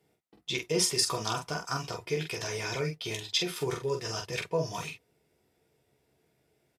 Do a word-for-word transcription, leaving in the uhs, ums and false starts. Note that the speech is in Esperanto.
Ĝi estis konata antaŭ kelke da jaroj kiel ĉefurbo de la terpomoj.